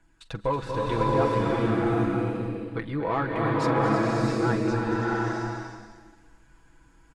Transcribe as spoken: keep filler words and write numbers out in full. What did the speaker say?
To boast of doing nothing, but you are doing something tonight.